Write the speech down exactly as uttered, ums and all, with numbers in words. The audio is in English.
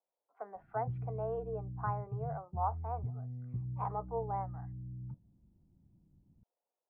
from the French-Canadian pioneer of Los Angeles, Amable Lammer.